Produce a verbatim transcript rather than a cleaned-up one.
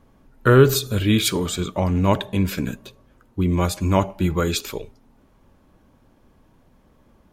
Earth's resources are not infinite; we must not be wasteful.